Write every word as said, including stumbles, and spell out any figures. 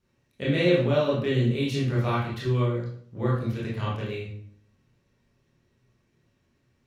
It may have well have been an agent provocateur working for the company.